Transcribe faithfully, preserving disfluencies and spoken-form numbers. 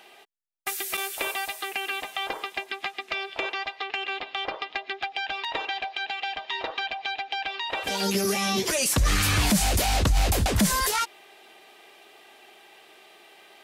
Bass.